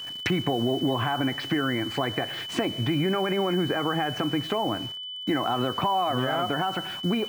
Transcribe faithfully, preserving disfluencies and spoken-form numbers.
people will, will have an experience like that. Say, do you know anyone who's ever had something stolen? You know, out of their car or yeah. out of their house. We